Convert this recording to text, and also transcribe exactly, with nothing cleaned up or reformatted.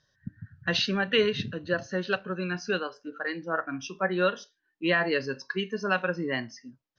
Així mateix, exerceix la coordinació dels diferents òrgans superiors i àrees adscrites a la Presidència.